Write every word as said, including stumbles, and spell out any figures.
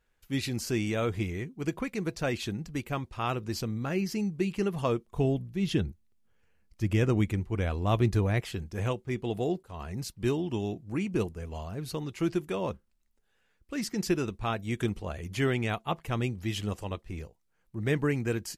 Vision C E O here with a quick invitation to become part of this amazing beacon of hope called Vision. Together we can put our love into action to help people of all kinds build or rebuild their lives on the truth of God. Please consider the part you can play during our upcoming Vision-a-thon appeal, remembering that it's